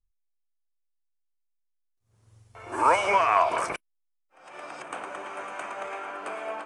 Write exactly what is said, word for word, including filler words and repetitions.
Roll out.